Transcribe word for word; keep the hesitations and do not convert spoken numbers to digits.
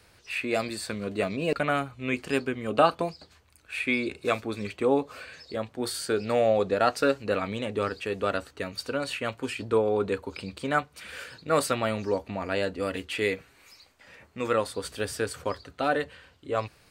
și am zis să mi-o dea mie, că nu-i trebuie, mi-o dat-o și i-am pus niște ouă, i-am pus nouă ouă de rață de la mine, deoarece doar atât i-am strâns și i-am pus și două ouă de cochinchina. Nu o să mai umblu acum la ea, deoarece nu vreau să o stresez foarte tare. I-am